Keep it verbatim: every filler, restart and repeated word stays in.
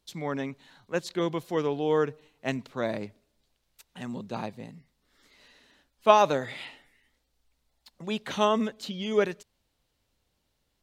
this morning. Let's go before the Lord and pray, and we'll dive in. Father, we come to you at a